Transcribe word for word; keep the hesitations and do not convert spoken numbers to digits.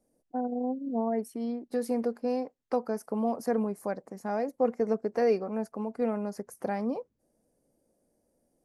Ah, no, ahí sí, yo siento que toca es como ser muy fuerte, ¿sabes? Porque es lo que te digo, no es como que uno no se extrañe,